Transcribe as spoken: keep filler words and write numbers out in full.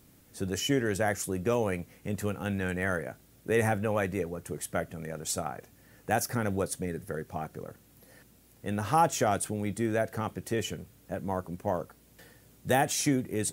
So the shooter is actually going into an unknown area. They have no idea what to expect on the other side. That's kind of what's made it very popular. In the Hot Shots, when we do that competition at Markham Park, that chute is